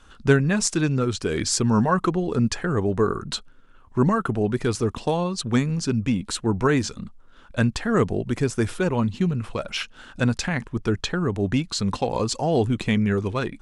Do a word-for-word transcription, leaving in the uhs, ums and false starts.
There nested in those days some remarkable and terrible birds. Remarkable because their claws, wings, and beaks were brazen, and terrible because they fed on human flesh and attacked with their terrible beaks and claws all who came near the lake.